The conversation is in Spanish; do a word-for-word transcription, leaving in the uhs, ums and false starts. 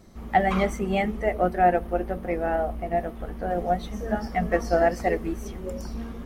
Al año siguiente, otro aeropuerto privado, el Aeropuerto de Washington, empezó a dar servicio.